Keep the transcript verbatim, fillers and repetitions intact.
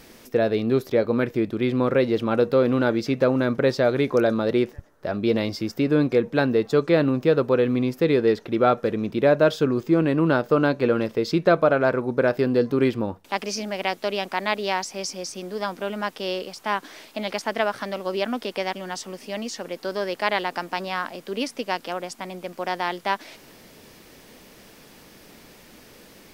La ministra de Industria, Comercio y Turismo, Reyes Maroto, en una visita a una empresa agrícola en Madrid, también ha insistido en que el plan de choque anunciado por el Ministerio de Escrivá permitirá dar solución en una zona que lo necesita para la recuperación del turismo. La crisis migratoria en Canarias es, es sin duda un problema que está, en el que está trabajando el Gobierno, que hay que darle una solución y sobre todo de cara a la campaña eh, turística, que ahora están en temporada alta.